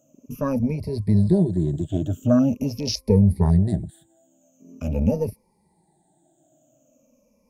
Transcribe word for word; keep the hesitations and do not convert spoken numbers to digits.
Five meters below the indicator fly is the stonefly nymph, and another